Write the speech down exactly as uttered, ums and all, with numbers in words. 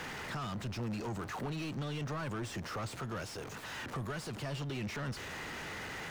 com to join the over twenty-eight million drivers who trust Progressive. Progressive Casualty Insurance.